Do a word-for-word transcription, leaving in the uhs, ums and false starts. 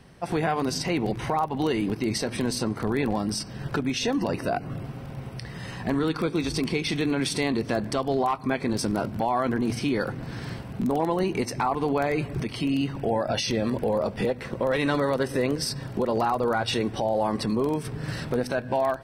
stuff we have on this table, probably, with the exception of some Korean ones, could be shimmed like that. And really quickly, just in case you didn't understand it, that double lock mechanism, that bar underneath here, normally it's out of the way. The key or a shim or a pick or any number of other things would allow the ratcheting pawl arm to move. But if that bar